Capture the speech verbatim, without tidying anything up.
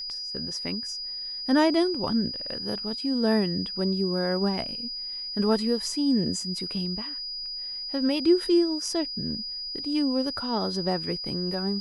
said the Sphinx, and I don't wonder that what you learned when you were away, and what you have seen since you came back, have made you feel certain that you were the cause of everything going